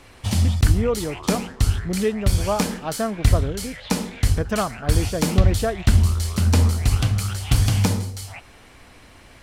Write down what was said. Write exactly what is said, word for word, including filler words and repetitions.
십이월이었죠. 문재인 정부가 아세안 국가들 베트남, 말레이시아, 인도네시아